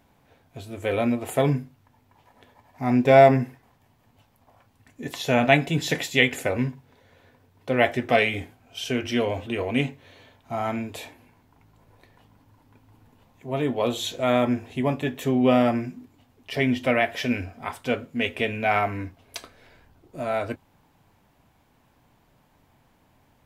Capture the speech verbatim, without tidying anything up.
as the villain of the film. And um, it's a nineteen sixty-eight film directed by Sergio Leone, and what it was, um, he wanted to um, change direction after making um, uh, the